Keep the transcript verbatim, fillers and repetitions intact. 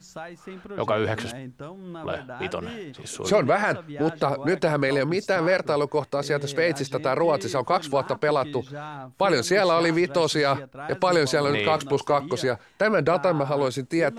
joka yhdeksäs vitonen. Siis se on vähän, mutta nythän meillä ei ole mitään vertailukohtaa sieltä Sveitsistä tai Ruotsissa. On kaksi vuotta pelattu. Paljon siellä oli vitosia ja paljon siellä on nyt kaksi plus kakkosia. Tämän datan mä haluaisin tietää.